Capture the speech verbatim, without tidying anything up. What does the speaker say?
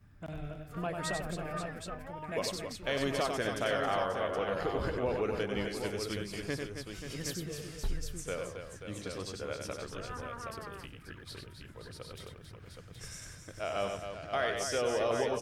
Uh, Microsoft coming out, Microsoft coming out next week. And we talked an entire hour about what, what would have been news for this week. So you can just listen to that separately. Uh, all right, so uh, what